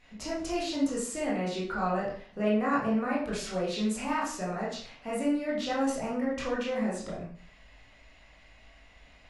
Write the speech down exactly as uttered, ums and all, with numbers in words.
Temptation to sin, as you call it, lay not in my persuasions half so much as in your jealous anger toward your husband.